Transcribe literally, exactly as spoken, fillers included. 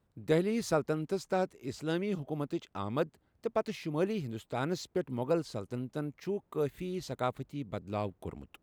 دہلی سلطنتس تحت اسلٲمی حکومتٕچ آمد تہٕ پتہٕ شمٲلی ہندوستانس پیٹھ مغل سلطنتن چھُ کٲفی ثقافتی بدلاو کوٚرمُت۔